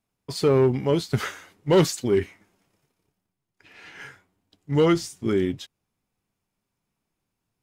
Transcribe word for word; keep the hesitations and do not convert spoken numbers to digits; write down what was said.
So most, mostly, mostly.